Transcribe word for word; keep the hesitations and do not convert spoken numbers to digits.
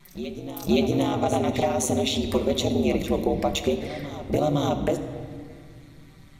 Jediná, jediná vada na kráse naší podvečerní rychlokoupačky byla má bez...